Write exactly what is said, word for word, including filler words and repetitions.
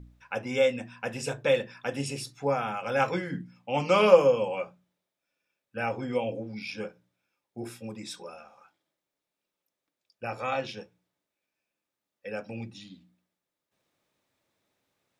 à des haines, à des appels, à des espoirs, la rue en or, la rue en rouge, au fond des soirs. La rage, elle a bondi.